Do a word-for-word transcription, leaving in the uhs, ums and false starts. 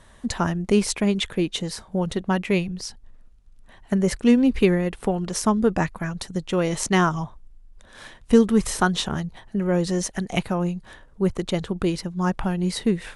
time these strange creatures haunted my dreams, and this gloomy period formed a sombre background to the joyous now, filled with sunshine and roses and echoing with the gentle beat of my pony's hoof.